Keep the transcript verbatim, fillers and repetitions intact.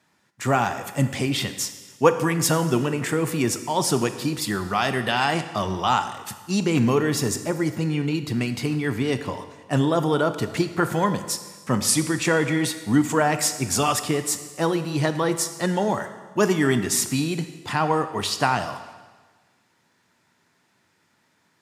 Drive and patience. What brings home the winning trophy is also what keeps your ride or die alive. eBay Motors has everything you need to maintain your vehicle and level it up to peak performance. From superchargers, roof racks, exhaust kits, L E D headlights, and more. Whether you're into speed, power, or style,